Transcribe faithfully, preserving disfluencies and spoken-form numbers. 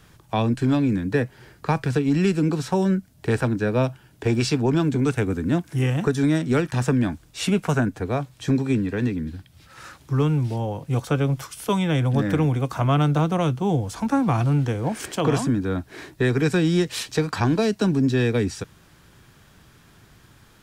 구십이 명이 있는데 그 앞에서 일, 이 등급 서운 대상자가 백이십오 명 정도 되거든요. 예. 그중에 십오 명, 십이 퍼센트가 중국인이라는 얘기입니다. 물론 뭐 역사적인 특성이나 이런 것들은 네. 우리가 감안한다 하더라도 상당히 많은데요, 숫자가. 그렇습니다. 예, 그래서 이게 제가 간과했던 문제가 있어요.